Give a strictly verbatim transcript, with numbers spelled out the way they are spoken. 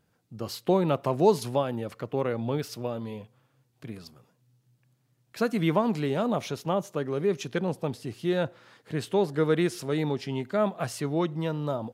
достойна того звания, в которое мы с вами призваны. Кстати, в Евангелии Иоанна в шестнадцатой главе, в четырнадцатом стихе Христос говорит своим ученикам, а сегодня нам,